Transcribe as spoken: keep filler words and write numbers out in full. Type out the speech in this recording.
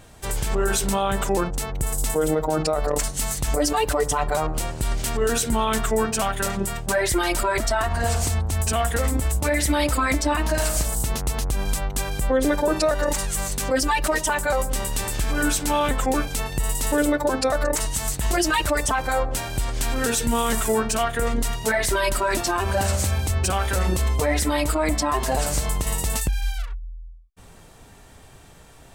Where's my corn? Where's my corn taco? Where's my corn taco? Where's my corn taco? Where's my corn taco? Taco? Where's my corn taco? Where's my corn taco? Where's my corn taco? Where's my corn? Where's my corn taco? Where's my corn taco? Where's my corn taco? Where's my corn taco? Taco? Where's my corn taco?